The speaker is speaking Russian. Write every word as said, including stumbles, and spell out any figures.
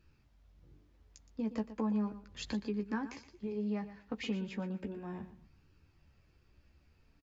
Я так понял, что девятнадцать, или я вообще ничего не понимаю?